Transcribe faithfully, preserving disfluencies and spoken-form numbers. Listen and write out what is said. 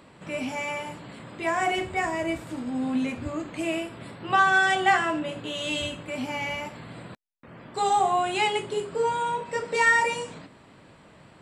हैं प्यारे प्यारे फूल गूथे माला में एक है, कोयल की कूक प्यारी